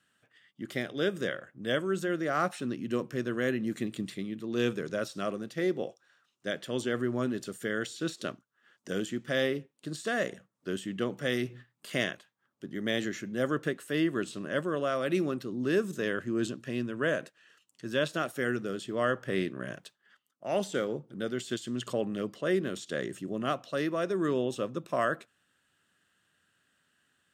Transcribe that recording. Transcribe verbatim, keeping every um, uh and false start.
You can't live there. Never is there the option that you don't pay the rent and you can continue to live there. That's not on the table. That tells everyone it's a fair system. Those who pay can stay. Those who don't pay can't. But your manager should never pick favorites and ever allow anyone to live there who isn't paying the rent, because that's not fair to those who are paying rent. Also, another system is called no play, no stay. If you will not play by the rules of the park,